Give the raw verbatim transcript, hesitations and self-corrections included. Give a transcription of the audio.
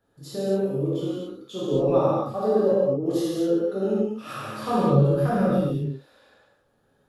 千湖之之国嘛，它这个湖其实跟海差不多，就看上去